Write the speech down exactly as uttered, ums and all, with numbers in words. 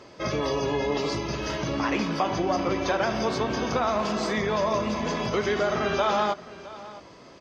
Marimba, cuatro y charango son tu canción, tu libertad.